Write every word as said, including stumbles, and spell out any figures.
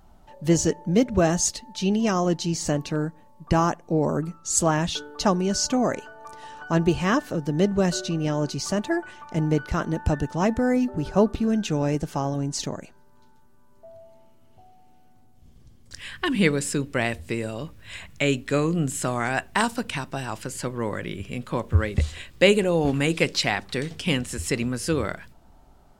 Visit midwest genealogy center dot org slash tell me a story. On behalf of the Midwest Genealogy Center and Mid-Continent Public Library, we hope you enjoy the following story. I'm here with Sue Bradfield, a Golden Soror Alpha Kappa Alpha Sorority Incorporated, Beta Omega Chapter, Kansas City, Missouri.